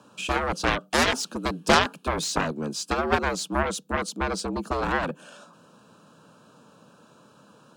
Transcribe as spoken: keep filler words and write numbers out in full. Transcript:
Share it's our Ask the Doctor segment. Stay with us. More sports medicine weekly ahead.